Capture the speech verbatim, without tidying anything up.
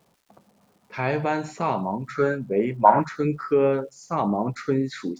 台湾萨盲蝽为盲蝽科萨盲蝽属下的一个种。